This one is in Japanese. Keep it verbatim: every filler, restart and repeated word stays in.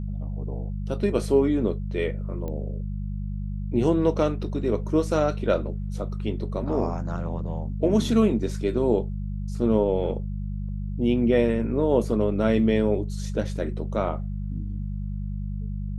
なるほど。例えばそういうのって、あの、日本の監督では黒澤明の作品とかも、ああ、なるほど。面白いんですけど、その、人間のその内面を映し出したりとか、